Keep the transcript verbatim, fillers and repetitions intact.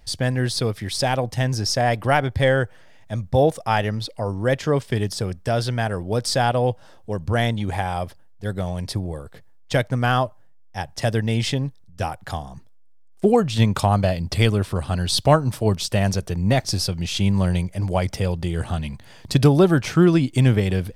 suspenders. So if your saddle tends to sag, grab a pair, and both items are retrofitted, so it doesn't matter what saddle or brand you have, they're going to work. Check them out at tether nation dot com. Forged in combat and tailored for hunters, Spartan Forge stands at the nexus of machine learning and whitetail deer hunting to deliver truly innovative